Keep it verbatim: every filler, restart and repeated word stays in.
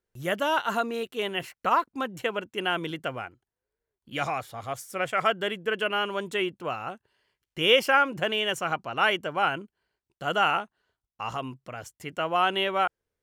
यदा अहमेकेन स्टाक् मध्यवर्तिना मिलितवान्, यः सहस्रशः दरिद्रजनान् वञ्चयित्वा तेषां धनेन सह पलायितवान्, तदा अहं प्रस्थितवान् एव।